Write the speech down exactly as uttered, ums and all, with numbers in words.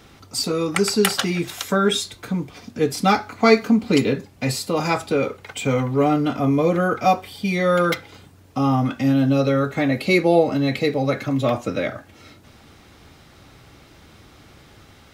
So this is the first, it's not quite completed. I still have to, to run a motor up here um, and another kind of cable and a cable that comes off of there.